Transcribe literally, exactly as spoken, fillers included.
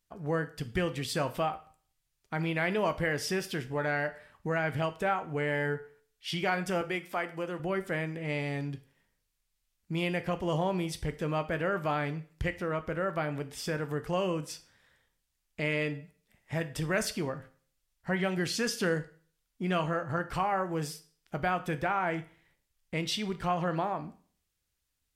work to build yourself up. I mean, I know a pair of sisters where, I, where I've helped out where she got into a big fight with her boyfriend, and me and a couple of homies picked them up at Irvine, picked her up at Irvine with a set of her clothes, and had to rescue her. Her younger sister, you know, her, her car was about to die, and she would call her mom.